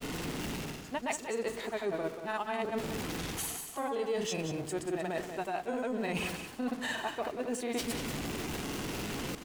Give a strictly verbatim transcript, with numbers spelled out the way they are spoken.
Next is Cocoa. Now, I am thoroughly ashamed to admit that only I've got this